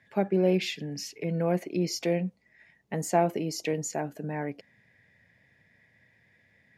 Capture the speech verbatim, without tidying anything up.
populations in northeastern and southeastern South America.